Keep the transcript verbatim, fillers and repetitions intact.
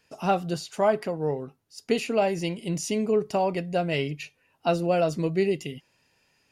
have the striker role, specializing in single target damage as well as mobility.